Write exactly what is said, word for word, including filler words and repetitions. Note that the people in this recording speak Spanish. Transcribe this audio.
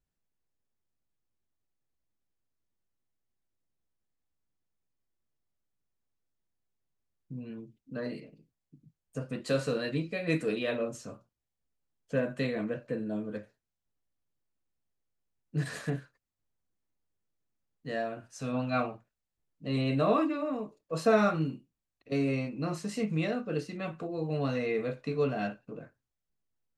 Mm, nadie- Sospechoso de Erika que tú eres Alonso. O sea, te cambiaste el nombre. Ya, bueno, supongamos. Eh, no, yo, o sea, mm, eh, no sé si es miedo, pero sí me da un poco como de vértigo la altura.